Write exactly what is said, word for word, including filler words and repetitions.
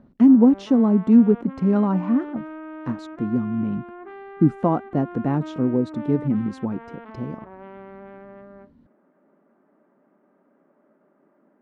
"And what shall I do with the tail I have?" asked the young mink, who thought that the bachelor was to give him his white-tipped tail.